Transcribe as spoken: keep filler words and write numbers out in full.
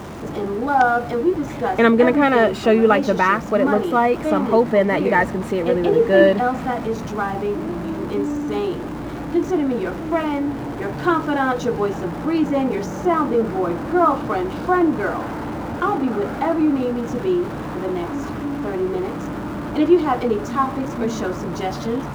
and love, and we discussed. And I'm gonna kind of show you like the back, what it looks like. So I'm hoping that you guys can see it really, really good. Anything else that is driving you insane. Consider me your friend, your confidant, your voice of reason, your sounding board, girlfriend, friend girl. I'll be whatever you need me to be for the next thirty minutes. And if you have any topics or show suggestions,